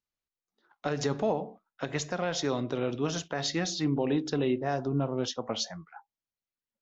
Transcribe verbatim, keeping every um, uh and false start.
Al Japó, aquesta relació entre les dues espècies simbolitza la idea d'una relació per sempre.